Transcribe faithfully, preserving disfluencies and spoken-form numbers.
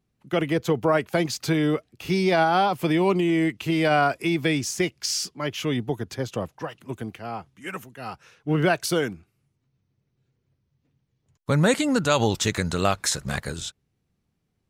got to get to a break. Thanks to Kia for the all-new Kia E V six. Make sure you book a test drive. Great-looking car. Beautiful car. We'll be back soon. When making the double chicken deluxe at Macca's,